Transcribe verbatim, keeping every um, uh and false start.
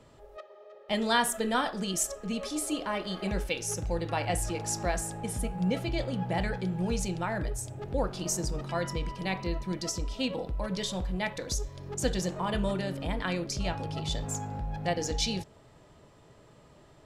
And last but not least, the P C I E interface supported by S D Express is significantly better in noisy environments, or cases when cards may be connected through a distant cable or additional connectors, such as in automotive and I O T applications. That is achieved